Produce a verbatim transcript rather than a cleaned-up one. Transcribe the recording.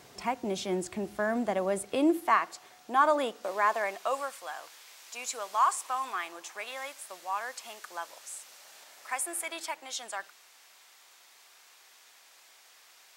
Technicians confirmed that it was in fact not a leak, but rather an overflow due to a lost phone line which regulates the water tank levels. Crescent City technicians are